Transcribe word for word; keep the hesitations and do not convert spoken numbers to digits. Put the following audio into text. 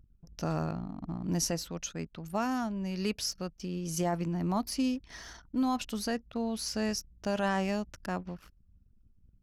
а, не се случва и това, не липсват и изяви на емоции, но общо взето се старая така в